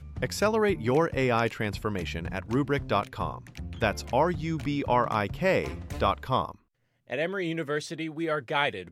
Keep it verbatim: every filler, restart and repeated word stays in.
Accelerate your A I transformation at Rubrik dot com. That's R U B R I K dot com. At Emory University, we are guided